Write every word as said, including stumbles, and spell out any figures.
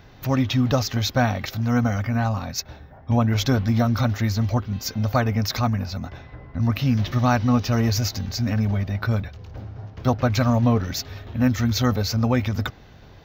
forty-two Duster Spags from their American allies, who understood the young country's importance in the fight against communism and were keen to provide military assistance in any way they could. Built by General Motors and entering service in the wake of the